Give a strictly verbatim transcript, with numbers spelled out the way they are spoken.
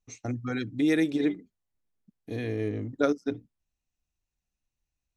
Hani böyle bir yere girip e, biraz da